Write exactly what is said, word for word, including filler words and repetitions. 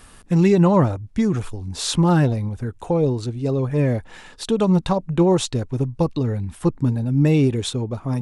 And Leonora, beautiful and smiling with her coils of yellow hair, stood on the top doorstep with a butler and footman and a maid or so behind